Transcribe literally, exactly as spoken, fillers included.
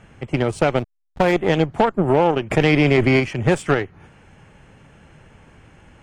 nineteen oh seven played an important role in Canadian aviation history.